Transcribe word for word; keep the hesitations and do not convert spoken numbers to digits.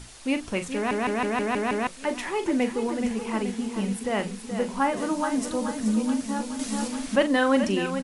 We had placed her. I tried to make the woman take Hattie Hiki instead, the quiet little one who stole the communion cup, but no, indeed.